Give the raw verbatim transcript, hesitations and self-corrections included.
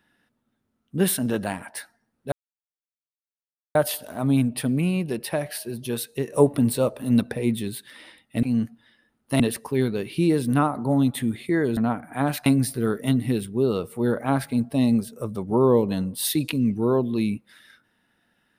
Listen to that. That's, I mean, to me, the text is just, it opens up in the pages, and then it's clear that he is not going to hear us. We're not asking things that are in his will. If we're asking things of the world and seeking worldly